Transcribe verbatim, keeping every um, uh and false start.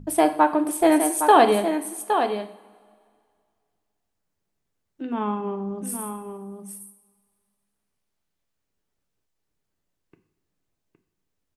Eu sei o que vai acontecer nessa história. Nessa história. Nossa. Nossa.